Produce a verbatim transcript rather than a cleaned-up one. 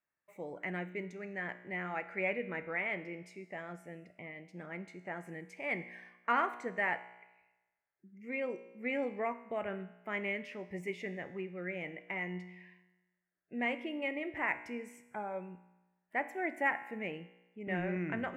And I've been doing that now. I created my brand in two thousand nine, two thousand ten. After that real, real rock bottom financial position that we were in, and making an impact is, um, that's where it's at for me. You know, mm. I'm not